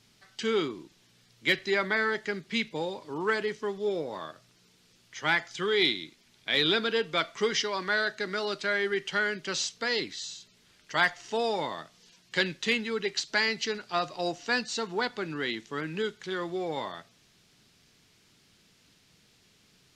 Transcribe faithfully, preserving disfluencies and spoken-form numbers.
two. Get the American people ready for war. Track three. A limited but crucial American military return to space. Track four. Continued expansion of offensive weaponry for a nuclear war.